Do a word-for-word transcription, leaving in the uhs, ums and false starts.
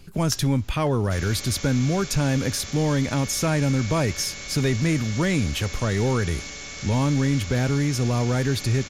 wants to empower riders to spend more time exploring outside on their bikes, so they've made range a priority. Long-range batteries allow riders to hit